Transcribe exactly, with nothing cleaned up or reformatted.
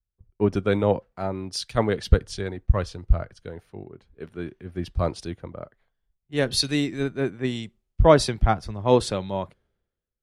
or did they not? And can we expect to see any price impact going forward if the if these plants do come back? Yeah, so the the, the price impact on the wholesale market